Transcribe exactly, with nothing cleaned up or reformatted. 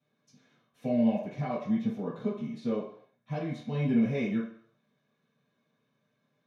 falling off the couch reaching for a cookie. So how do you explain to them, hey, you're